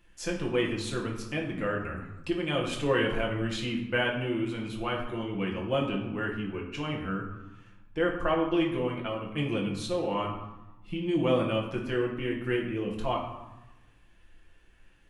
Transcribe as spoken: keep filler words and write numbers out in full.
sent away his servants and the gardener, giving out a story of having received bad news and his wife going away to London, where he would join her. They're probably going out of England and so on. He knew well enough that there would be a great deal of talk.